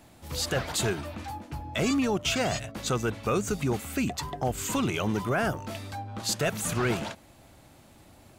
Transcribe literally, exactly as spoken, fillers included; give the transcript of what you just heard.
Step two. Aim your chair so that both of your feet are fully on the ground. Step three.